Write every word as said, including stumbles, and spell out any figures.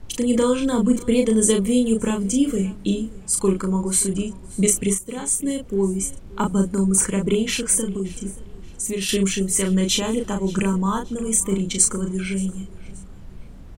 что не должна быть предана забвению правдивая и, сколько могу судить, беспристрастная повесть об одном из храбрейших событий, свершившемся в начале того громадного исторического движения.